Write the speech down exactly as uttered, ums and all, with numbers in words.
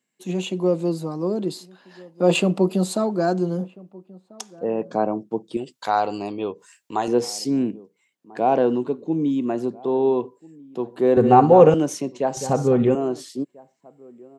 Tu já chegou a ver os valores? Eu achei um pouquinho salgado, né? É, cara, um pouquinho caro, né, meu? Mas assim, cara, eu nunca comi, mas eu tô, tô querendo, namorando assim, entre assado olhando assim.